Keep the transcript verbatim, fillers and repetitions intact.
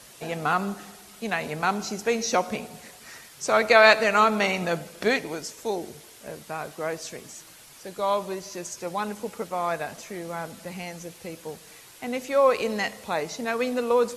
Your mum, you know, your mum, she's been shopping. So I go out there and I mean the boot was full of uh, groceries. So God was just a wonderful provider through um, the hands of people. And if you're in that place, you know, when the Lord's